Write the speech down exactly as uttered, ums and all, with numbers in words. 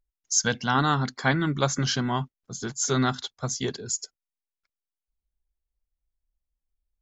Svetlana hat keinen blassen Schimmer, was letzte Nacht passiert ist.